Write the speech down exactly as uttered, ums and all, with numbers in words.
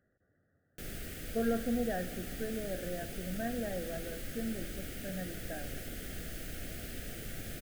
Por lo general se suele reafirmar la evaluación del texto analizado.